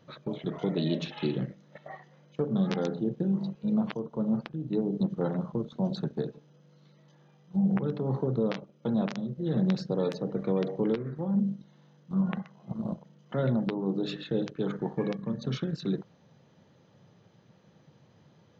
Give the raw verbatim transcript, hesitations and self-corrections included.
после хода е четыре. Черные играют е пять, и на ход конь эф три делают неправильный ход слон цэ пять. Ну, у этого хода понятная идея, они стараются атаковать поле эф два. Но правильно было защищать пешку ходом конь цэ шесть или